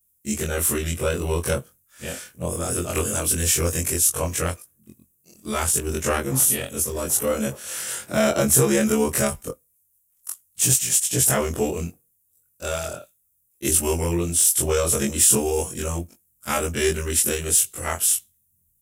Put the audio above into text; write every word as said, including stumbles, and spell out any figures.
he can now freely play the World Cup. Yeah. Not that, I don't think that was an issue. I think his contract lasted with the Dragons, yeah. as the lights go out now, uh, until the end of the World Cup. Just, just, just how important uh, is Will Rowlands to Wales? I think we saw, you know, Adam Beard and Rhys Davies perhaps